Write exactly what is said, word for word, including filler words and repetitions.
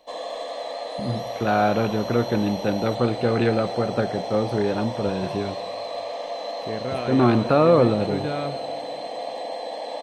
Claro, yo creo que Nintendo fue el que abrió la puerta a que todos subieran precios. Qué Es que rabia, noventa mano. Ese jueguito dólares. ya